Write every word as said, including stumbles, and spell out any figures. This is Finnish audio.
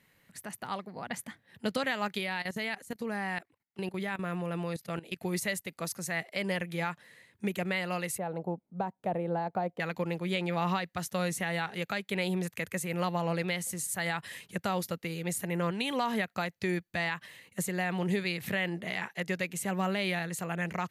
tästä alkuvuodesta? No todellakin jää ja se, se tulee niin kuin jäämään mulle muistoon ikuisesti, koska se energia, mikä meillä oli siellä niin kuin bäkkärillä ja kaikkialla, kun niin kuin jengi vaan haippasi toisia ja, ja kaikki ne ihmiset, ketkä siinä lavalla oli messissä ja, ja taustatiimissä, niin ne on niin lahjakkaita tyyppejä ja silleen mun hyviä frendejä, että jotenkin siellä vaan leijaili sellainen rakkaus